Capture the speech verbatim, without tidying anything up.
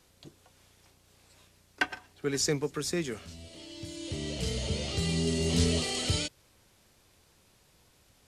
It's a really simple procedure.